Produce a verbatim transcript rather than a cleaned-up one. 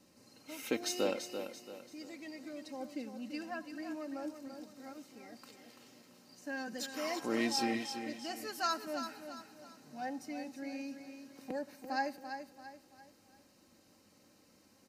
fix that. These are going to grow tall too. We do have three more months of growth here. So the chance crazy. This is off of one, two, three, four, five, five, five.